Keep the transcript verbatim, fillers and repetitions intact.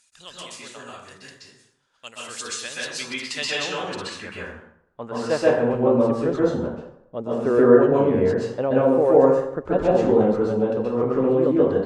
Penalties were not vindictive. On a first offense, a week's detention only was given. On the second, one month's imprisonment. On the third, one year. And on the fourth, perpetual imprisonment until the criminal yielded.